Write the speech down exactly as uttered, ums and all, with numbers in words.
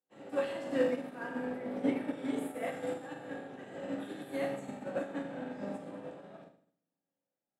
Tatouage de mes femmes, oui, certes. Si, un petit peu.